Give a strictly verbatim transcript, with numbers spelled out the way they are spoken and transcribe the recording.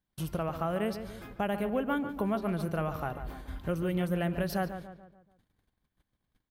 sus trabajadores para que vuelvan con más ganas de trabajar. Los dueños de la empresa